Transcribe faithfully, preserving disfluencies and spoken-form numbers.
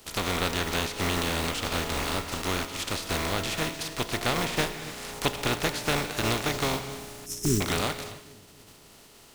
W Powiatowym Radiu Gdańskim imienia Janusza Hajduna. To było jakiś czas temu, a dzisiaj spotykamy się pod pretekstem nowego singla,